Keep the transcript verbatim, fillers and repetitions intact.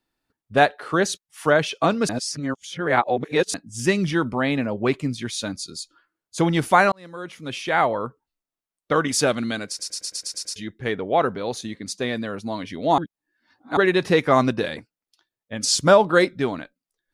That crisp, fresh, unmistakable cereal zings your brain and awakens your senses. So when you finally emerge from the shower, thirty-seven minutes, you pay the water bill so you can stay in there as long as you want. Ready to take on the day and smell great doing it.